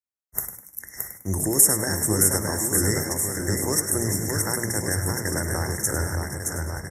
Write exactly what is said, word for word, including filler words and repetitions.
Großer Wert wurde darauf gelegt, den ursprünglichen Charakter der Hotelanlage zu erhalten.